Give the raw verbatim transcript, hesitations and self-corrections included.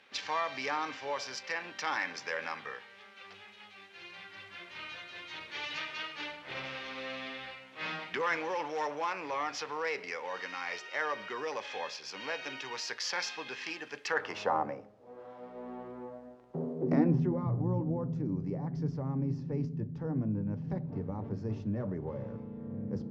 It's far beyond forces ten times their number. During World War One, Lawrence of Arabia organized Arab guerrilla forces and led them to a successful defeat of the Turkish army. And throughout World War Two, the Axis armies faced determined and effective opposition everywhere.